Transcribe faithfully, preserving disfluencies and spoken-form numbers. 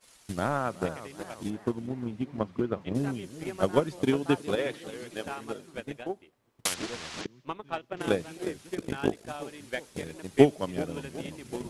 nada, e todo mundo indica umas coisas ruins. Agora estreou The Flash, né? Tem pouco. Flash, tem pouco, tem pouco Homem-Aranha.